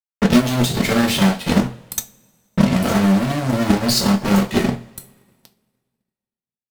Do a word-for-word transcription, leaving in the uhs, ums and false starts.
into the dry shaft here, and I will remove this up here too.